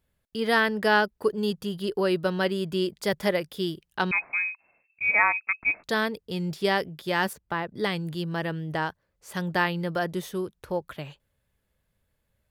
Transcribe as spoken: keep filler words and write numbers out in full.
ꯏꯔꯥꯟꯒ ꯀꯨꯠꯅꯤꯇꯤꯒꯤ ꯑꯣꯏꯕ ꯃꯔꯤꯗꯤ ꯆꯠꯊꯔꯛꯈꯤ ꯑꯃꯁꯨꯡ ꯇ꯭ꯔꯥꯟꯁ ꯏꯟꯗꯤꯌꯥ ꯒ꯭ꯌꯥꯁ ꯄꯥꯏꯞꯂꯥꯏꯟꯒꯤ ꯃꯔꯝꯗ ꯁꯪꯗꯥꯏꯅꯕ ꯑꯗꯨꯁꯨ ꯊꯣꯛꯈ꯭ꯔꯦ꯫